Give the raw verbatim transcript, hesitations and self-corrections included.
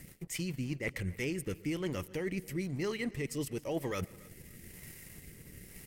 T V that conveys the feeling of thirty-three million pixels with over a